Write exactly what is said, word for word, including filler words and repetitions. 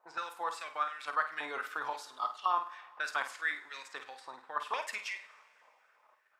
Zillow for sale buyers, I recommend you go to free wholesaling dot com. That's my free real estate wholesaling course where I'll teach you